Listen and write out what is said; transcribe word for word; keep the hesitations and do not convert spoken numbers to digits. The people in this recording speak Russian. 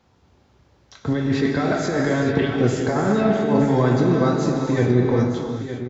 Квалификация Гран-при Тоскана, Формула один, двадцать первый год.